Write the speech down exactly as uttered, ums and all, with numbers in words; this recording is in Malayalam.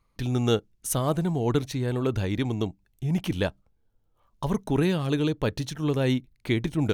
ൽ നിന്ന് സാധനം ഓഡർ ചെയ്യാനുള്ള ധൈര്യമൊന്നും എനിക്കില്ല. അവർ കുറെ ആളുകളെ പറ്റിച്ചിട്ടുള്ളതായി കേട്ടിട്ടുണ്ട്.